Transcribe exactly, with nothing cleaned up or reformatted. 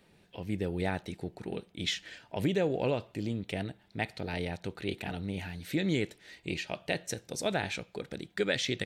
a videójátékokról is. A videó alatti linken megtaláljátok Rékának néhány filmjét, és ha tetszett az adás, akkor pedig kövessétek